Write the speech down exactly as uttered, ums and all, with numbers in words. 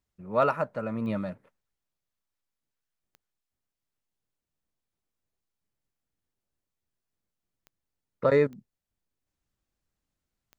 ولا حتى لامين يامال. طيب.